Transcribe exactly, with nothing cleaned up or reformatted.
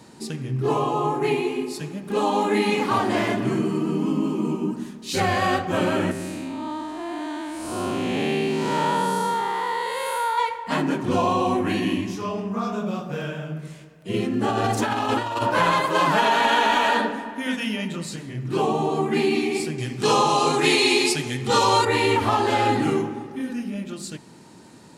Singing glory, singing glory, hallelujah, shepherd. And the glory shone round about them in the town of Bethlehem. Hear the angels singing glory, singing glory, singing glory, hallelujah. Hear the angels sing.